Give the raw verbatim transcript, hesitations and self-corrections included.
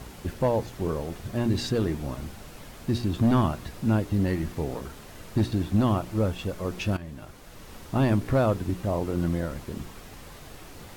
a false world and a silly one. This is not nineteen eighty-four. This is not Russia or China. I am proud to be called an American.